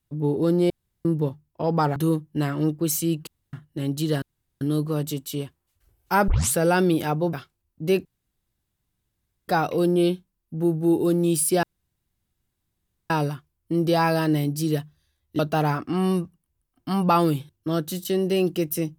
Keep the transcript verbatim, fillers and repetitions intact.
bụ onye mbọ ọ gbara udo na nkwụsi ike na Naịjirịa n'oge ọchịchị ya. Abdulsalami Abubakar dịka onye bụbu onyeisi ala ndị agha Naịjirịa lekọtara mgbanwe n'ọchịchị ndị nkịtị